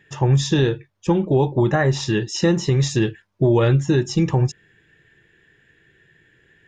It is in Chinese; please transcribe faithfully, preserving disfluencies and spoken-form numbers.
从事中国古代史、先秦史、古文字青铜